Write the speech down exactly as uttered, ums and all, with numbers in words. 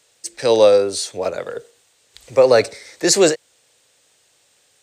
pillows, whatever. But like, this was